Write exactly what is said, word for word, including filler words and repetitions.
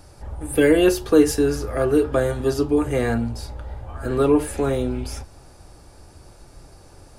Various places are lit by invisible hands and little flames.